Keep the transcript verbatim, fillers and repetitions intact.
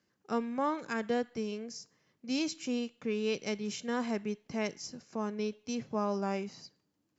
Among other things these tree create additional habitats for native wildlife